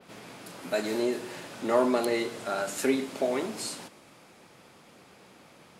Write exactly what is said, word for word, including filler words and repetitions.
But you need normally uh, three points